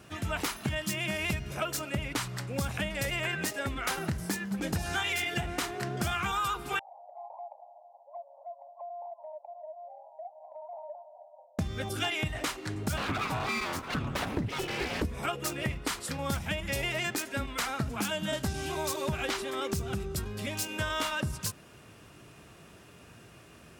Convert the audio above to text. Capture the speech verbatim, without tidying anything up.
ضحك لي بحضنك وحيب دمعة متخيلة رعوف متخيلة بحضنك وحيب دمعة وعلى دموعك أضحك الناس